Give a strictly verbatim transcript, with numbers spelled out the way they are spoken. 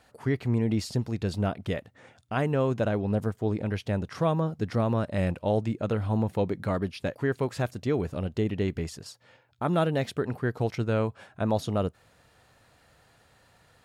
queer community simply does not get. I know that I will never fully understand the trauma, the drama, and all the other homophobic garbage that queer folks have to deal with on a day-to-day basis. I'm not an expert in queer culture, though. I'm also not a...